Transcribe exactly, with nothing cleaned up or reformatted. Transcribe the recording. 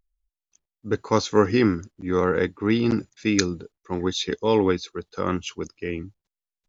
Because for him you are a green field from which he always returns with gain.